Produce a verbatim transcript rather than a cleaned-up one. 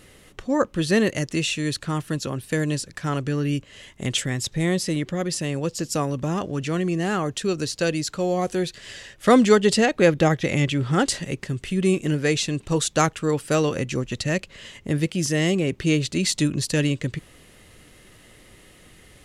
report presented at this year's Conference on Fairness, Accountability, and Transparency. You're probably saying, what's it all about? Well, joining me now are two of the study's co-authors. From Georgia Tech, we have Doctor Andrew Hunt, a Computing Innovation Postdoctoral Fellow at Georgia Tech, and Vicki Zhang, a P H D student studying computing.